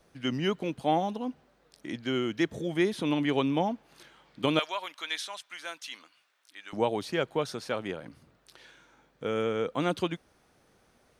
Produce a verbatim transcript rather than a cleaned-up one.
de mieux comprendre et de, d'éprouver son environnement, d'en avoir une connaissance plus intime et de voir aussi à quoi ça servirait. Euh, en introduction,